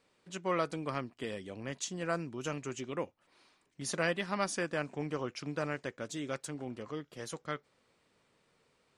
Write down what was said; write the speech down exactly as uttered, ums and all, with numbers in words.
헤즈볼라 등과 함께 영내 친이란 무장 조직으로 이스라엘이 하마스에 대한 공격을 중단할 때까지 이 같은 공격을 계속할